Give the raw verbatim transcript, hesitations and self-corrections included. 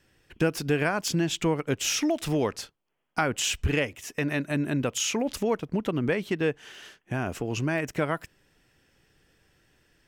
dat de raadsnestor het slotwoord uitspreekt. En, en, en, en dat slotwoord, dat moet dan een beetje de, ja, volgens mij het karakter